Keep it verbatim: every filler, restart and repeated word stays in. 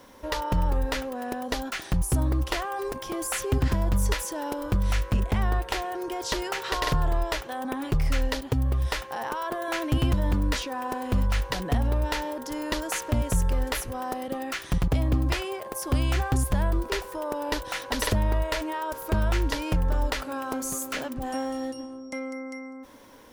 Water where the sun can kiss you head to toe. The air can get you hotter than I could. I oughtn't even try. Whenever I do, the space gets wider in between us than before. I'm staring out from deep across the bed.